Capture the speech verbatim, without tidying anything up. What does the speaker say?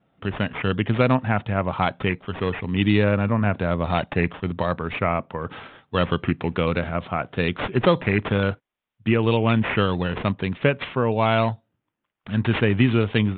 percent sure, because I don't have to have a hot take for social media, and I don't have to have a hot take for the barber shop or wherever people go to have hot takes. It's okay to be a little unsure where something fits for a while and to say, these are the things